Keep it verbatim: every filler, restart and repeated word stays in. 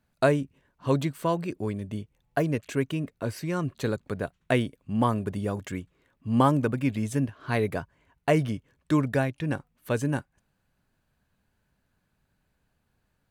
ꯑꯩ ꯍꯧꯖꯤꯛꯐꯥꯎꯒꯤ ꯑꯣꯏꯅꯗꯤ ꯑꯩꯅ ꯇ꯭ꯔꯦꯀꯤꯡ ꯑꯁꯨꯌꯥꯝ ꯆꯠꯂꯛꯄꯗ ꯑꯩ ꯃꯥꯡꯕꯗꯤ ꯌꯥꯎꯗ꯭ꯔꯤ꯫ ꯃꯥꯡꯗꯕꯒꯤ ꯔꯤꯖꯟ ꯍꯥꯏꯔꯒ ꯑꯩꯒꯤ ꯇꯨꯔ ꯒꯥꯏꯗꯇꯨꯅ ꯐꯖꯅ